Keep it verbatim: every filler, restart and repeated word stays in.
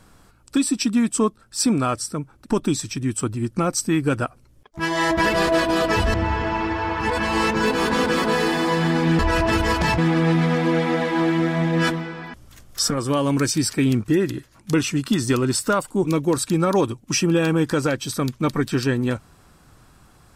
в тысяча девятьсот семнадцатом по тысяча девятьсот девятнадцатые года. С развалом Российской империи большевики сделали ставку на горские народы, ущемляемые казачеством на протяжении